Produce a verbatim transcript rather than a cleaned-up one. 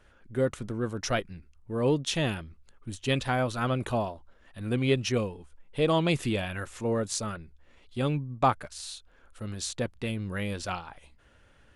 girt with the river Triton, where old Cham, whose Gentiles Ammon call, and Lymian Jove, hid Almathea and her florid son, young Bacchus, from his stepdame Rhea's eye.